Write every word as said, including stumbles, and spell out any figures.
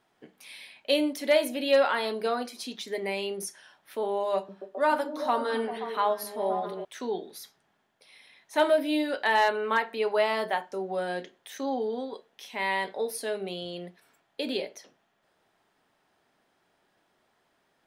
In today's video I am going to teach you the names for rather common household tools. Some of you um, might be aware that the word tool can also mean idiot.